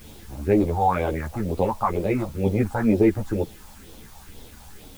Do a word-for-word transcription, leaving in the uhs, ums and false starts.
زي ما هو يعني اكيد متوقع من اي مدير فني زي بيتسو